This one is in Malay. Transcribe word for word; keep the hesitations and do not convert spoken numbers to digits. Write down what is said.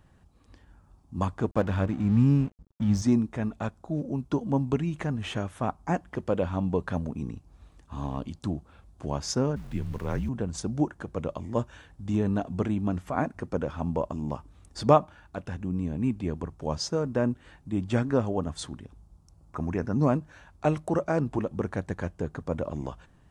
Maka pada hari ini, izinkan aku untuk memberikan syafaat kepada hamba kamu ini. Ha, itu puasa, dia merayu dan sebut kepada Allah, dia nak beri manfaat kepada hamba Allah. Sebab atas dunia ni dia berpuasa dan dia jaga hawa nafsu dia. Kemudian tuan-tuan, Al-Quran pula berkata-kata kepada Allah.